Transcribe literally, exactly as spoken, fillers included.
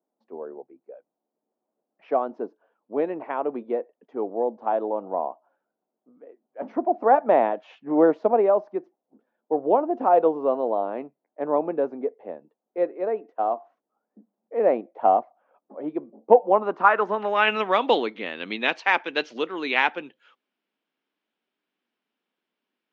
story will be good. Sean says, when and how do we get to a world title on Raw? A triple threat match where somebody else gets, where one of the titles is on the line and Roman doesn't get pinned. It it ain't tough. It ain't tough. He could put one of the titles on the line in the Rumble again. I mean, that's happened. That's literally happened